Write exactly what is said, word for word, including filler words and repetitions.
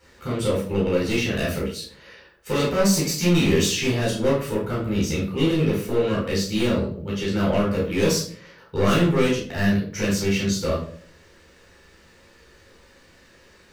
outcomes of globalization efforts. For the past sixteen years, she has worked for companies including the former S D L, which is now R W S, Lionbridge, and Translation dot